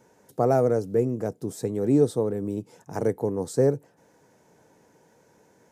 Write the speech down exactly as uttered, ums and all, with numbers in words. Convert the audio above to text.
palabras, venga tu señorío sobre mí, a reconocer